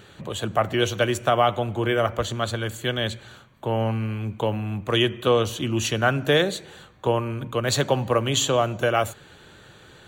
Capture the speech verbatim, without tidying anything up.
Pues el Partido Socialista va a concurrir a las próximas elecciones con, con proyectos ilusionantes, con, con ese compromiso ante la